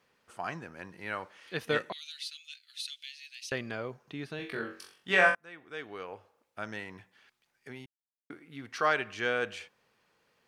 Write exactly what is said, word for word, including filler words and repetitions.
find them. And, you know, if there it, are there some that are so busy they say no, do you think? Or yeah, they they will. I mean, I mean, you, you try to judge